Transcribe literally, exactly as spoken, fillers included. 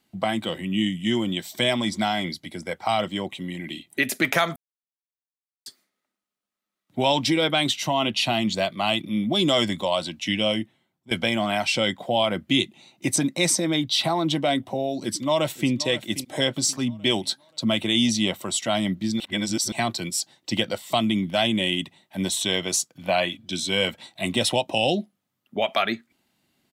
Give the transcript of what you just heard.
banker who knew you and your family's names because they're part of your community. It's become... Well, Judo Bank's trying to change that, mate, and we know the guys at Judo. They've been on our show quite a bit. It's an S M E challenger bank, Paul. It's not a fintech. It's purposely built to make it easier for Australian business and accountants to get the funding they need and the service they deserve. And guess what, Paul? What, buddy?